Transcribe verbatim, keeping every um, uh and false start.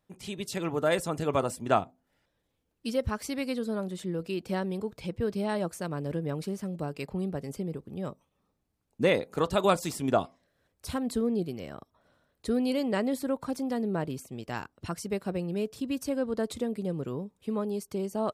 티비 책을 보다의 선택을 받았습니다. 이제 박시백의 조선왕조실록이 대한민국 대표 대하 역사 만화로 명실상부하게 공인받은 셈이로군요. 네, 그렇다고 할 수 있습니다. 참 좋은 일이네요. 좋은 일은 나눌수록 커진다는 말이 있습니다. 박시백 화백님의 티비 책을 보다 출연 기념으로 휴머니스트에서